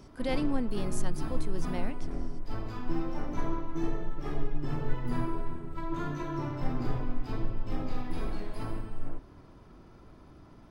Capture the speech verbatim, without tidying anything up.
Could anyone be insensible to his merit?